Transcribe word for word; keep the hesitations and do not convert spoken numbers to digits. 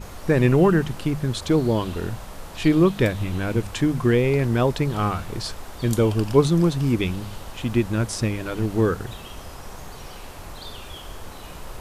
Then, in order to keep him still longer, she looked at him out of two grey and melting eyes, and though her bosom was heaving, she did not say another word.